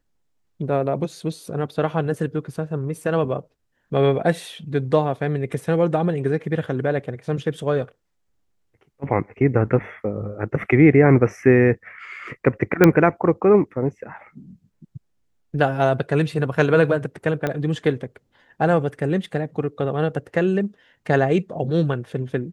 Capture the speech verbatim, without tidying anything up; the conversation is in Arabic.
لا لا، بص بص، انا بصراحه الناس اللي بتقول كريستيانو احسن من ميسي انا ما بقى ما ببقاش ضدها، فاهم ان كريستيانو برضه عمل انجازات كبيره، خلي بالك يعني كريستيانو مش لعيب صغير. طبعا اكيد هداف، هداف كبير يعني، بس انت بتتكلم كلاعب كره قدم فميسي احسن. لا انا ما بتكلمش هنا، بخلي بالك بقى، انت بتتكلم كلاعب، دي مشكلتك. انا ما بتكلمش كلاعب كره قدم، انا بتكلم كلاعب عموما في ال- في ال-